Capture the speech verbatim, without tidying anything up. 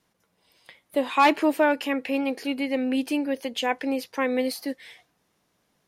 The high-profile campaign included a meeting with the Japanese Prime Minister